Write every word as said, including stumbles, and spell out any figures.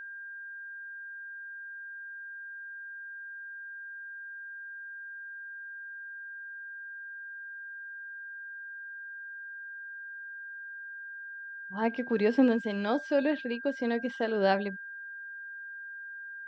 Ah, qué curioso, entonces no solo es rico, sino que es saludable.